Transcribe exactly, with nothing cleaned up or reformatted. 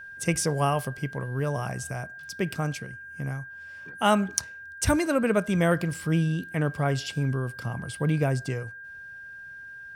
it takes a while for people to realize that it's a big country, you know. Um, tell me a little bit about the American Free Enterprise Chamber of Commerce. What do you guys do?